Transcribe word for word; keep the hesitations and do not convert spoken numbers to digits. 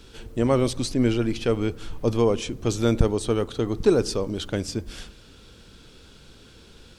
Nie ma w związku z tym, jeżeli chciałby odwołać prezydenta Wrocławia, którego tyle co mieszkańcy